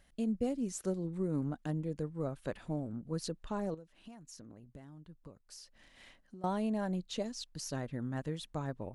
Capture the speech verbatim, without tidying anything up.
In Betty's little room under the roof at home was a pile of handsomely bound books. Lying on a chest beside her mother's Bible